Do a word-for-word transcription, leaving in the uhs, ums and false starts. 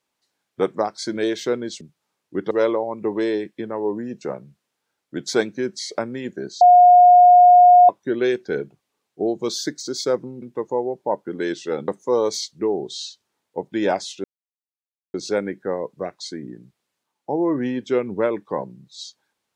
that vaccination is well on the way in our region, with Saint Kitts and Nevis calculated over sixty-seven percent of our population the first dose of the AstraZeneca vaccine. Our region welcomes